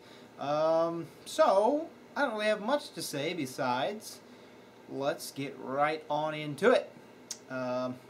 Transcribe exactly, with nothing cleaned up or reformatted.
Um, so, I don't really have much to say besides, let's get right on into it. Um,